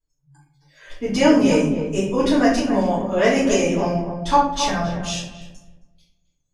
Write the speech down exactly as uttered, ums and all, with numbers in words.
Le dernier est automatiquement relégué en Top Challenge.